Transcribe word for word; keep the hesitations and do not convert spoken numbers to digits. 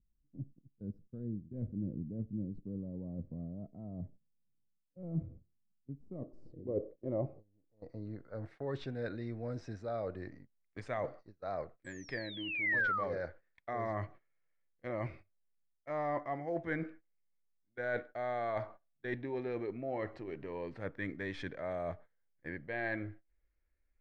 That's crazy. Definitely, definitely spread like wildfire. Uh, uh, it sucks, but you know. And you, unfortunately, once it's out, it, it's out. It's out, and you can't do too much yeah, about yeah. it. Uh, you know, uh, I'm hoping that uh they do a little bit more to it, though. I think they should uh maybe ban